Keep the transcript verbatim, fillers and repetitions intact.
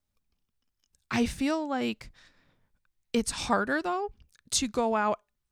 I feel like it's harder though to go out